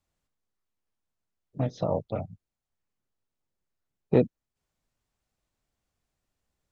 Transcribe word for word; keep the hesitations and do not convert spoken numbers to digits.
ऐसा होता है फिर।